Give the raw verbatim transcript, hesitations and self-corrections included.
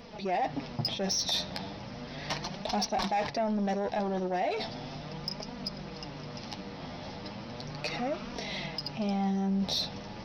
yet. Just toss that back down the middle out of the way. Okay, and